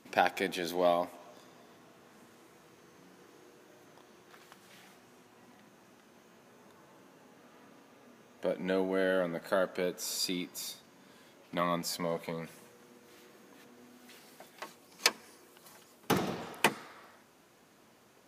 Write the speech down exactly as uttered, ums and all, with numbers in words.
package as well. But no wear on the carpets, seats, non-smoking.